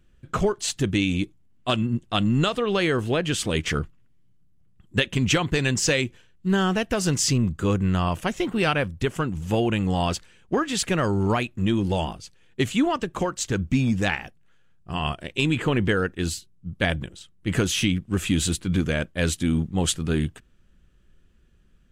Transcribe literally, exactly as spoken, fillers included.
courts to be an, another layer of legislature that can jump in and say, no, that doesn't seem good enough. I think we ought to have different voting laws. We're just going to write new laws. If you want the courts to be that, uh, Amy Coney Barrett is bad news because she refuses to do that, as do most of the